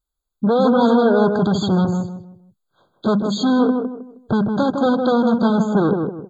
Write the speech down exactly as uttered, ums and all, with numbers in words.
例外をお送りします。特集、物価高騰に対する